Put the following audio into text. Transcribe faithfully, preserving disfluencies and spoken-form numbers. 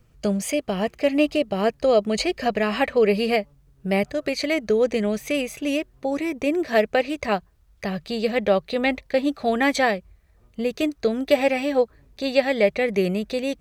तुमसे बात करने के बाद तो अब मुझे घबराहट हो रही है। मैं तो पिछले दो दिनों से इसलिए पूरे दिन घर पर ही था ताकि यह डॉक्यूमेंट कहीं खो न जाए, लेकिन तुम कह रहे हो कि यह लेटर देने के लिए